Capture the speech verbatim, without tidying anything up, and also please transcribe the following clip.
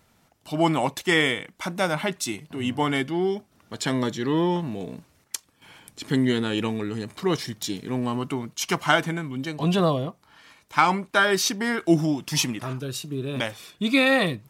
법원은 어떻게 판단을 할지 또 이번에도 마찬가지로 뭐 집행유예나 이런 걸로 그냥 풀어줄지 이런 거 한번 또 지켜봐야 되는 문제인 거죠. 언제 나와요? 다음 달 십 일 오후 두 시입니다. 다음 달 십 일에 네. 이게